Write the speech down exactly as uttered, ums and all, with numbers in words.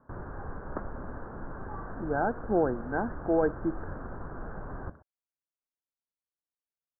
Я твой наркотик.